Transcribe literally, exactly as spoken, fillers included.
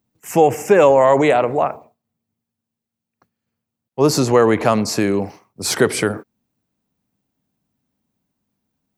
fulfill, or are we out of luck? Well, this is where we come to the Scripture.